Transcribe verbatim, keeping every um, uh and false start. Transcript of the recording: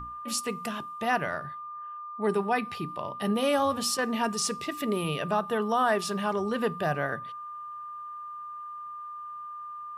that got better were the white people. And they all of a sudden had this epiphany about their lives and how to live it better.